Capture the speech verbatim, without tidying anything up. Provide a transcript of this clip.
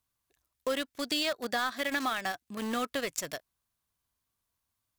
ഒരു പുതിയ ഉദാഹരണമാണ് മുന്നോട്ട് വെച്ചത്.